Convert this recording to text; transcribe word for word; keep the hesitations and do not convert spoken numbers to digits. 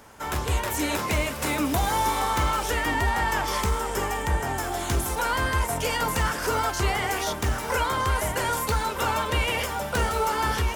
Теперь ты можешь, спать с кем захочешь, просто словами была.